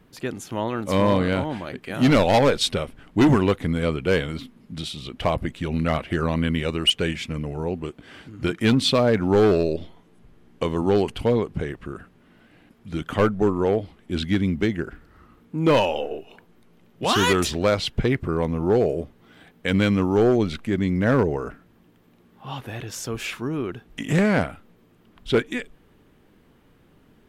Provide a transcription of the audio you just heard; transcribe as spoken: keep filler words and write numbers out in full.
It's getting smaller and smaller. Oh, yeah. Oh, my God. You know, all that stuff. We were looking the other day, and this, this is a topic you'll not hear on any other station in the world, but mm-hmm. the inside roll of a roll of toilet paper, the cardboard roll, is getting bigger. No. What? So there's less paper on the roll, and then the roll is getting narrower. Oh, that is so shrewd. Yeah. So it,